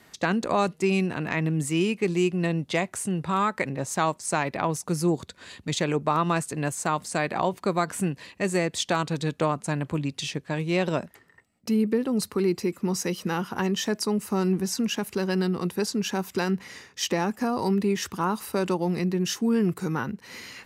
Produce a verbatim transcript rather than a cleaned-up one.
Standort den an einem See gelegenen Jackson Park in der Southside ausgesucht. Michelle Obama ist in der Southside aufgewachsen. Er selbst startete dort seine politische Karriere. Die Bildungspolitik muss sich nach Einschätzung von Wissenschaftlerinnen und Wissenschaftlern stärker um die Sprachförderung in den Schulen kümmern.